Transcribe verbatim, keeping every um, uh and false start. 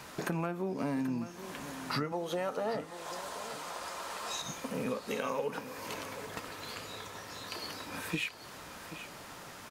Second level and dribbles out there. You got the old fish